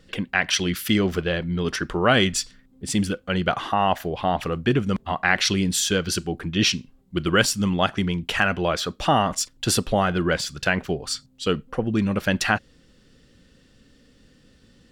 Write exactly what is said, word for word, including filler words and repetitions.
can actually field for their military parades, it seems that only about half or half and a bit of them are actually in serviceable condition, with the rest of them likely being cannibalized for parts to supply the rest of the tank force. So probably not a fantastic...